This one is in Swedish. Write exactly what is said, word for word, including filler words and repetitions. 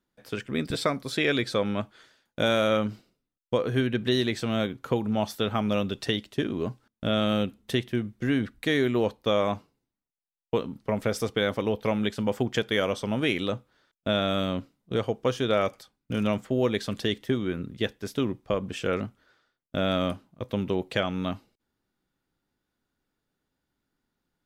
Så det skulle bli intressant att se liksom uh, hur det blir liksom Codemaster hamnar under Take-Two. Uh, Take-Two brukar ju låta på, på de flesta spel i alla fall, låta dem liksom bara fortsätta göra som de vill. Uh, och jag hoppas ju där att nu när de får liksom Take-Two, en jättestor publisher, uh, att de då kan